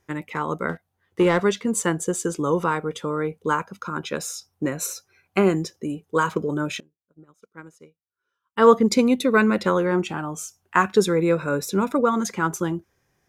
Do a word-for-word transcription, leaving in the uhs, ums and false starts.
schizophrenic caliber. The average consensus is low vibratory, lack of consciousness, and the laughable notion of male supremacy. I will continue to run my Telegram channels, act as radio host, and offer wellness counseling